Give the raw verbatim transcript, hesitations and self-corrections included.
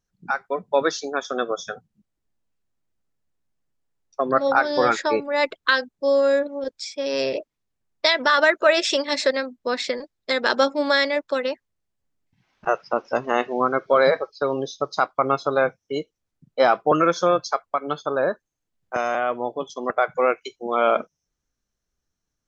আকবর কবে সিংহাসনে বসেন? সম্রাট মোগল আকবর আর কি। সম্রাট আকবর হচ্ছে তার বাবার পরে সিংহাসনে বসেন, তার বাবা হুমায়ুনের পরে। আচ্ছা আচ্ছা, হ্যাঁ, হুমায়ুনের পরে হচ্ছে উনিশশো ছাপ্পান্ন সালে আর কি, পনেরোশো ছাপ্পান্ন সালে আহ মোগল সম্রাট আকবর আর কি হুমা-